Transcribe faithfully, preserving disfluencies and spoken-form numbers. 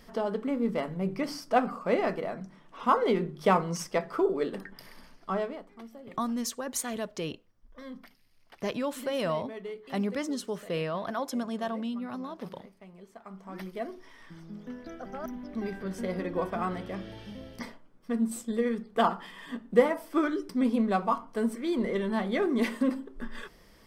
Du hade blivit vän med Gustav Sjögren. Han är ju ganska cool. Ja, jag vet. Han säger. On this website update. Mm. That you'll fail, and your business will fail, and ultimately that'll mean you're unlovable. Antagligen. Vi får se hur det går för Annika. Men sluta. Det är fullt med himla vattensvin i den här djungeln.